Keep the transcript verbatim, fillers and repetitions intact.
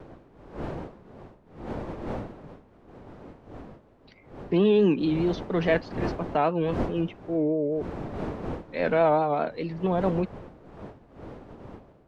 Sim, e os projetos que eles passavam, assim, tipo, era, eles não eram muito